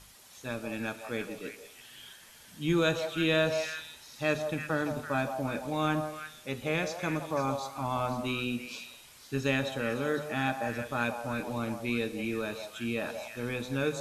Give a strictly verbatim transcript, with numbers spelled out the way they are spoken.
seven and upgraded it. U S G S has confirmed the five point one. It has come across on the Disaster Alert app as a five point one via the U S G S. There is no